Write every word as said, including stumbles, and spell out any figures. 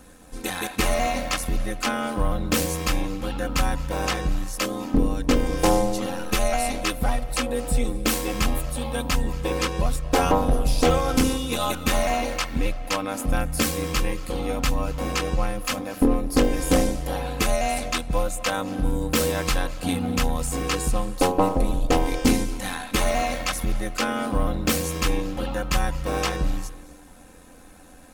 Dance with the car on this thing with the bad bodies, nobody feature. See the vibe to the tune, they move to the groove, baby bust down, show me your dance. Make wanna start to the break in your body, the wine from the front to the center. See the bust down move, or your chat came more, see the song to the beat, the enter. Dance with the car on this thing with the bad bodies.